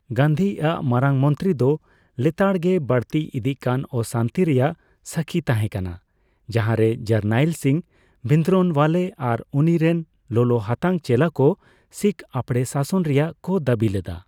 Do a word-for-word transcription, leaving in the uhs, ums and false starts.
ᱜᱟᱱᱫᱷᱤ ᱟᱜ ᱢᱟᱨᱟᱝ ᱢᱚᱱᱛᱨᱤ ᱫᱚ ᱞᱮᱛᱟᱲ ᱜᱮ ᱵᱟᱹᱲᱛᱤ ᱤᱫᱤᱜ ᱠᱟᱱ ᱚᱥᱟᱱᱛᱤ ᱨᱮᱭᱟᱜ ᱥᱟᱹᱠᱷᱤ ᱛᱟᱦᱮᱸ ᱠᱟᱱᱟ, ᱡᱟᱦᱟᱸᱨᱮ ᱡᱟᱨᱱᱟᱭᱤᱞ ᱥᱤᱝ ᱵᱷᱤᱱᱫᱨᱚᱱᱣᱟᱞᱮ ᱟᱨ ᱩᱱᱤ ᱨᱮᱱ ᱞᱚᱞᱚ ᱦᱟᱛᱟᱝ ᱪᱮᱞᱟ ᱠᱚ ᱥᱤᱠᱷ ᱟᱯᱲᱮ ᱥᱟᱥᱚᱱ ᱨᱮᱭᱟᱜ ᱠᱚ ᱫᱟᱹᱵᱤ ᱞᱮᱫᱟ ᱾